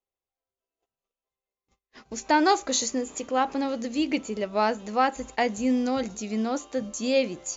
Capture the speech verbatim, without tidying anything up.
установка шестнадцатиклапанного двигателя ваз двадцать один ноль девяносто девять